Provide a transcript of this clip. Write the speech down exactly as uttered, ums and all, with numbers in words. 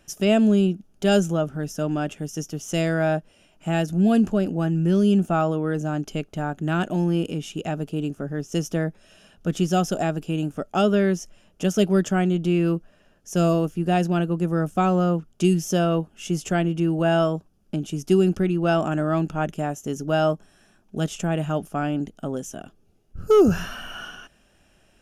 His family does love her so much. Her sister Sarah has one point one million followers on TikTok. Not only is she advocating for her sister, but she's also advocating for others, just like we're trying to do. So if you guys want to go give her a follow, do so. She's trying to do well, and she's doing pretty well on her own podcast as well. Let's try to help find Alyssa. Whew.